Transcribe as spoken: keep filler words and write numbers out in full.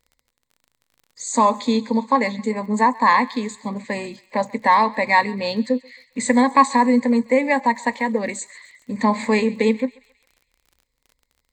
Só que, como eu falei, a gente teve alguns ataques quando foi para o hospital pegar alimento. E semana passada a gente também teve ataques saqueadores. Então foi bem.